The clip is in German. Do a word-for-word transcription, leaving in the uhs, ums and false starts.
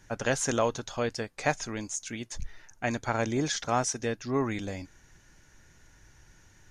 Adresse lautet heute Catherine Street, eine Parallelstraße der Drury Lane.